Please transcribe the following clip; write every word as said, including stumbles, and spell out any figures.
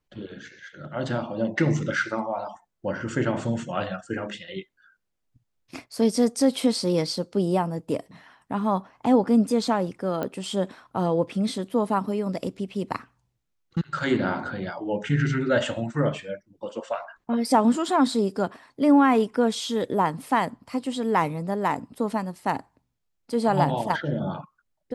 对，是是的，而且好像政府的食堂的话，伙食非常丰富，而且非常便宜。所以这这确实也是不一样的点。然后，哎，我给你介绍一个，就是呃，我平时做饭会用的 A P P 吧。嗯，可以的啊，可以啊。我平时是在小红书上学如何做饭的。呃，小红书上是一个，另外一个是懒饭，它就是懒人的懒，做饭的饭，就叫懒哦，饭。是吗？